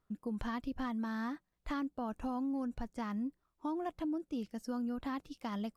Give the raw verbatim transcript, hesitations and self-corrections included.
กุมภาที่ผ่านมาท่านปอท้องโงนพระจันทร์ห้องรัฐมนตรีกระทรวงโยธาธิการและ